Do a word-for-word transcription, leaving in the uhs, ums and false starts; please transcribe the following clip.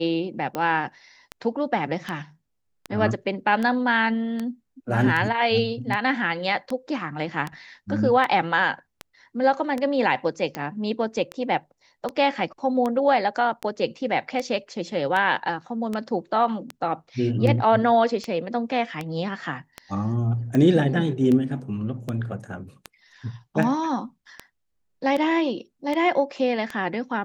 แบบว่าทุกรูปแบบเลยค่ะไม่ว่าจะเป็อ๋อนปั๊มน้ำมันมร้านอาหารหาลัยร้านอาหารเงี้ยทุกอย่างเลยค่ะก็คือว่าอืมแอมอ่ะมันแล้วก็มันก็มีหลายโปรเจกต์อะมีโปรเจกต์ที่แบบต้องแก้ไขข้อมูลด้วยแล้วก็โปรเจกต์ที่แบบแค่เช็คเฉยๆว่าเอ่อข้อมูลมันถูกต้องตอบ อืมอื yes ม or no เฉยๆไม่ต้องแก้ไขอย่างนี้ค่ะค่ะอ๋ออันนี้รายได้อืมดีไหมครับผมรบกวนขอถามอ๋อ นะรายได้รายได้โอเคเลยค่ะด้วยความ